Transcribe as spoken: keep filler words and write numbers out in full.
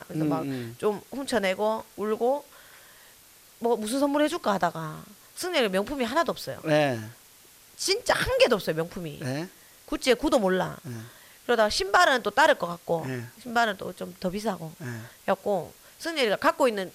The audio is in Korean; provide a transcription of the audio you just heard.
그래서 음, 막 좀 훔쳐내고 울고 뭐 무슨 선물 해줄까 하다가 승리의 명품이 하나도 없어요. 네. 진짜 한 개도 없어요 명품이. 네. 구찌의 구도 몰라. 네. 그러다가 신발은 또 따를 것 같고 네. 신발은 또 좀 더 비싸고. 네. 그래갖고 승리가 갖고 있는